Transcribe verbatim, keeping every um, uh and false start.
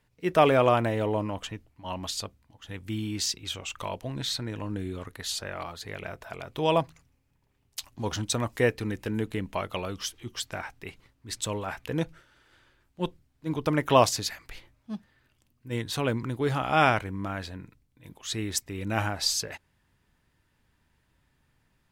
italialainen, jolla on onko niitä maailmassa onko ne viisi isossa kaupungissa, niillä on New Yorkissa ja siellä ja täällä ja tuolla. Voiko nyt sanoa ketju niiden nykin paikalla yksi, yksi tähti, mistä se on lähtenyt, mutta niin kuin tämmöinen klassisempi. Hmm. Niin se oli niin kuin ihan äärimmäisen niin kuin siistiä nähdä se.